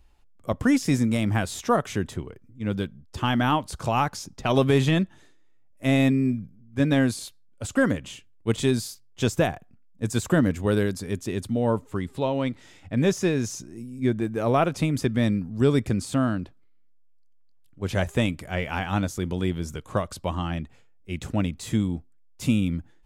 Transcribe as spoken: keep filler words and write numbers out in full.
a preseason game has structure to it. You know, the timeouts, clocks, television, and then there's a scrimmage, which is just that. It's a scrimmage where it's it's it's more free flowing, and this is you know, the, a lot of teams have been really concerned, which I think I, I honestly believe is the crux behind a twenty-two team